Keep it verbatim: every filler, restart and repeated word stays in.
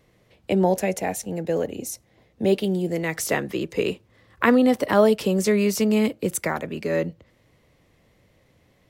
and multitasking abilities, making you the next M V P. I mean, if the L A Kings are using it, it's got to be good.